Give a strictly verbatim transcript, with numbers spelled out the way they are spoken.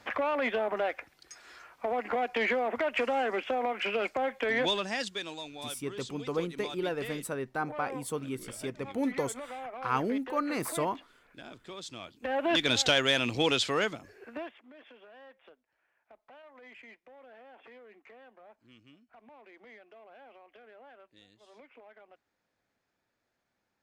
Squally's Almanac. I wasn't quite too sure. I forgot your name. It's so long since I spoke to you. Well, it has been a long while, diecisiete punto veinte y la defensa de Tampa hizo diecisiete puntos. Aún con eso, no, of course not. You're going to stay around and haunt us forever. This Missus Hanson, apparently she's bought a house here in Canberra, mm-hmm. a multi-million dollar house, I'll tell you that. That's yes. what it looks like on the